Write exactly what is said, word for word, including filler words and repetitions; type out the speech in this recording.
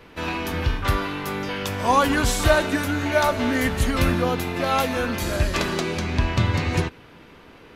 Oh, you said you'd love me till your dying day.